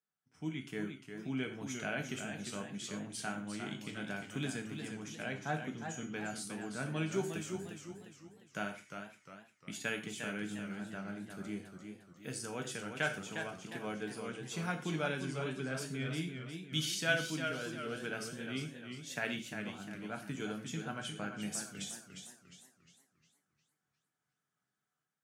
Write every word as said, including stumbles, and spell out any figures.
پولی که پول مشترکشون حساب میشه، اون سرمایه‌ای که اینا در طول زندگی مشترک هر کدومشون به دست آوردن مال جفتشون. در بیشتر کشورهای دنیا حداقل اینطوریه. ازدواج شراکته. شما وقتی که وارد ازدواج میشی هر پولی برای ازدواج به دست میاری، بیشتر پولی برای ازدواج به دست میاری شریک شریک. وقتی جدا میشین همش باید نصف بشه.